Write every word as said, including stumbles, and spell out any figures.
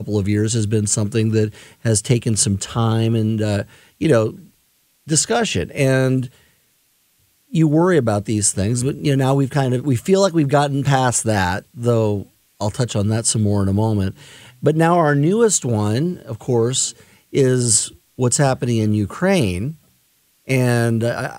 couple of years has been something that has taken some time and, uh, you know, discussion. And you worry about these things, but, you know, now we've kind of, we feel like we've gotten past that, though I'll touch on that some more in a moment. But now our newest one, of course, is what's happening in Ukraine. And uh,